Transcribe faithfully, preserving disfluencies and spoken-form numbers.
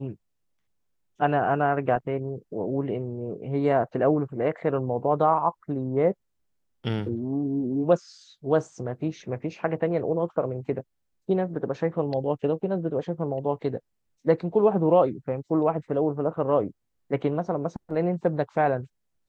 مم. انا انا ارجع تاني واقول ان هي في الاول وفي الاخر الموضوع ده عقليات مم. وبس وبس ما فيش ما فيش حاجه تانية نقول اكتر من كده. في ناس بتبقى شايفه الموضوع كده وفي ناس بتبقى شايفه الموضوع كده، لكن كل واحد ورأيه، فاهم؟ كل واحد في الاول وفي الاخر رأيه. لكن مثلا مثلا لان انت ابنك فعلا